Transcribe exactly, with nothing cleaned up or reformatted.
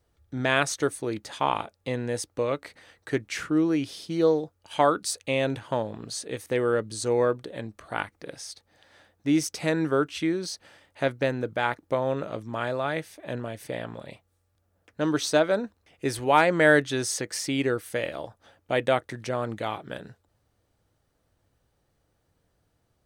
masterfully taught in this book could truly heal hearts and homes if they were absorbed and practiced. These ten virtues have been the backbone of my life and my family. Number seven is Why Marriages Succeed or Fail by Doctor John Gottman.